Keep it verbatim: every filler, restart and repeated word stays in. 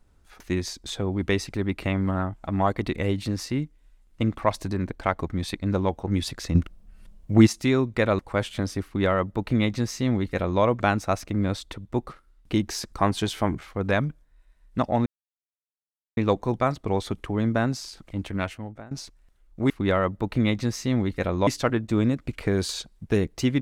this. So we basically became a, a marketing agency encrusted in the Kraków music, in the local music scene. We still get a lot of questions if we are a booking agency, and we get a lot of bands asking us to book gigs, concerts from for them. Not only local bands, but also touring bands, international bands. We, we are a booking agency, and we get a lot. We started doing it because the activity